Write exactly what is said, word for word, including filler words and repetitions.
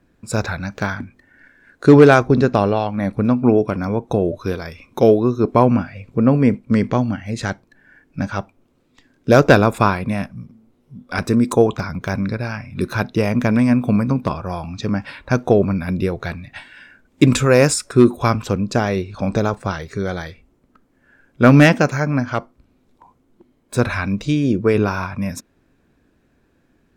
สถานการณ์คือเวลาคุณจะต่อรองเนี่ยคุณต้องรู้ก่อนนะว่า goal คืออะไร goal ก็คือเป้าหมายคุณต้องมีมีเป้าหมายให้ชัดนะครับแล้วแต่ละฝ่ายเนี่ยอาจจะมี goal ต่างกันก็ได้หรือขัดแย้งกันไม่งั้นคงไม่ต้องต่อรองใช่ไหมถ้า goal มันอันเดียวกันเนี่ย interest คือความสนใจของแต่ละฝ่ายคืออะไรแล้วแม้กระทั่งนะครับสถานที่เวลาเนี่ย